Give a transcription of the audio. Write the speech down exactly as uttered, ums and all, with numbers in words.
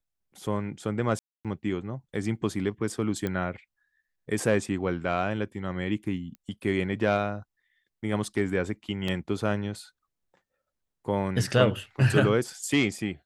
son, son demasiados motivos, ¿no? Es imposible pues solucionar esa desigualdad en Latinoamérica y, y que viene ya, digamos que desde hace quinientos años con, con, Esclavos. con solo eso. Sí, sí,